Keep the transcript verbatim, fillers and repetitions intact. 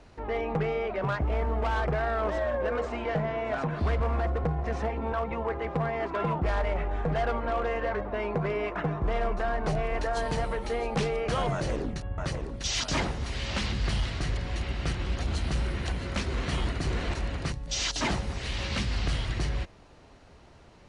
Thing big and my N Y girls, let me see your hands. Wave them at the bitches hating on you with their friends. Girl, you got it. Let them know that everything big. Nail done, hair done, everything big. Go. My head, my head.